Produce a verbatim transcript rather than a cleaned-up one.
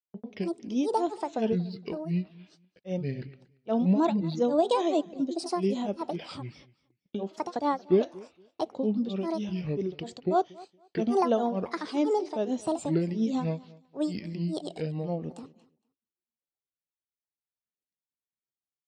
جديدة فرد آمم لو المرأة متزوجة هيكون بتصليها بالحج، لو فتاة هيكون بشرطها بالارتباط، كمان لو المرأة حامل فده سلسلة ليها وليه مولود.